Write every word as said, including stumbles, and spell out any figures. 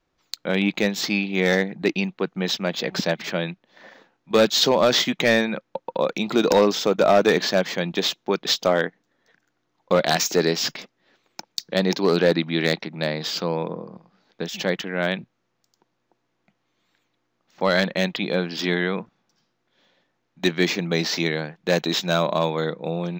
Uh, you can see here the input mismatch exception. But so as you can uh, include also the other exception, just put star or asterisk and it will already be recognized. So let's try to run for an entry of zero, division by zero. That is now our own